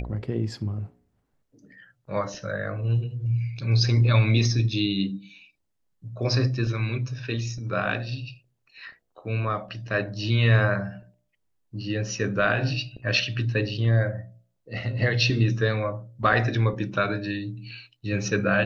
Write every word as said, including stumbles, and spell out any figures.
Como é que é isso, mano? Nossa, é um, um, sen- é um misto de, com certeza, muita felicidade com uma pitadinha de ansiedade. Acho que pitadinha é, é otimista, é uma baita de uma pitada de, de ansiedade.